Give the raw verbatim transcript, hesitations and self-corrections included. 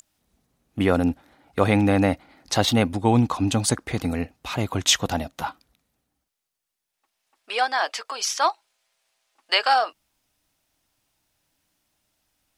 미연은 여행 내내 자신의 무거운 검정색 패딩을 팔에 걸치고 다녔다. 미연아, 듣고 있어? 내가...